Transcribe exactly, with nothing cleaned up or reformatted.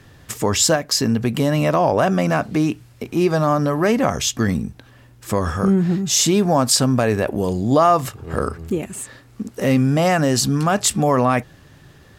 for sex in the beginning at all. That may not be even on the radar screen for her. Mm-hmm. She wants somebody that will love her. Yes. A man is much more like